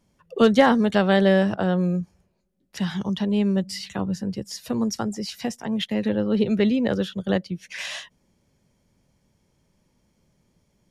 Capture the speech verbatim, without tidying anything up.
Und ja, mittlerweile ähm, ja, ein Unternehmen mit, ich glaube, es sind jetzt fünfundzwanzig Festangestellte oder so hier in Berlin, also schon relativ